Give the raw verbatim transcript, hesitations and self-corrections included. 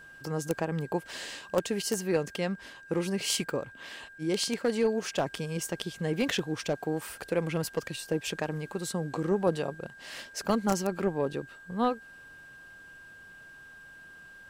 do nas do karmników, oczywiście z wyjątkiem różnych sikor. Jeśli chodzi o łuszczaki, z takich największych łuszczaków, które możemy spotkać tutaj przy karmniku, to są grubodzioby. Skąd nazwa grubodziób? No,